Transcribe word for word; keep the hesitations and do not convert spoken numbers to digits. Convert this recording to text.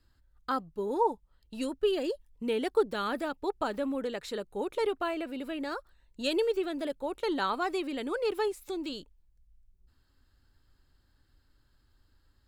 అబ్బో! యుపిఐ నెలకు దాదాపు పదమూడు లక్షల కోట్ల రూపాయల విలువైన ఎనిమిది వందల కోట్ల లావాదేవీలను నిర్వహిస్తుంది.